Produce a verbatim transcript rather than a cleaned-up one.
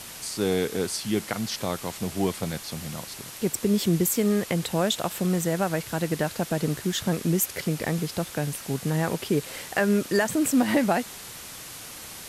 es hier ganz stark auf eine hohe Vernetzung hinausläuft. Jetzt bin ich ein bisschen enttäuscht, auch von mir selber, weil ich gerade gedacht habe, bei dem Kühlschrank, Mist, klingt eigentlich doch ganz gut. Naja, okay. Ähm, lass uns mal weiter.